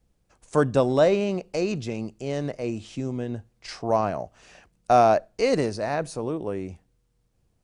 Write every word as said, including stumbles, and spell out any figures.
for delaying aging in a human trial. Uh, it is absolutely